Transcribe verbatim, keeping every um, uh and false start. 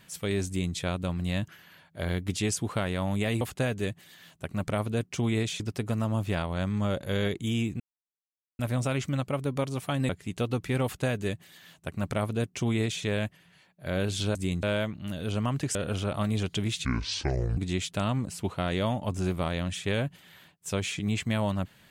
swoje zdjęcia do mnie, gdzie słuchają. Ja ich wtedy tak naprawdę czuję się do tego namawiałem i nawiązaliśmy naprawdę bardzo fajny kontakt i to dopiero wtedy tak naprawdę czuję się, że zdjęcia, że mam tych, że oni rzeczywiście są gdzieś tam, słuchają, odzywają się, coś nieśmiało na